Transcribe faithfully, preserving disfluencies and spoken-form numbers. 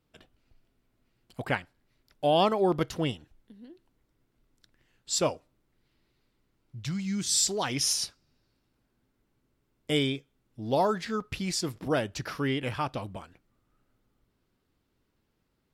Okay. On or between. Mm-hmm. So, do you slice a larger piece of bread to create a hot dog bun?